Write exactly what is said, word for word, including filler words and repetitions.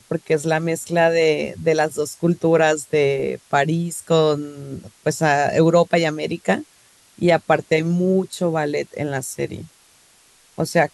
porque es la mezcla de, de las dos culturas de París con pues a Europa y América, y aparte hay mucho ballet en la serie. O sea,